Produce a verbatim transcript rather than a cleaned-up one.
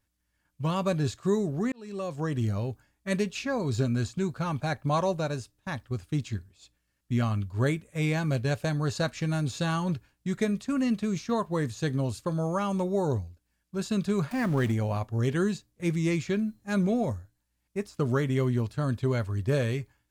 Bob and his crew really love radio, and it shows in this new compact model that is packed with features. Beyond great A M and F M reception and sound, you can tune into shortwave signals from around the world, listen to ham radio operators, aviation, and more. It's the radio you'll turn to every day,